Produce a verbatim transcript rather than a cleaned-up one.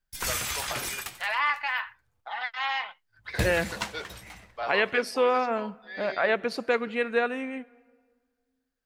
Caraca! Ah! É. Aí a pessoa, é, aí a pessoa pega o dinheiro dela e